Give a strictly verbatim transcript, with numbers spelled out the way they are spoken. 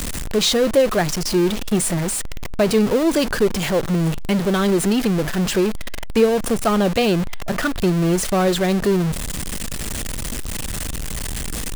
They showed their gratitude, he says, by doing all they could to help me, and when I was leaving the country, the old Sultana Bain accompanied me as far as Rangoon.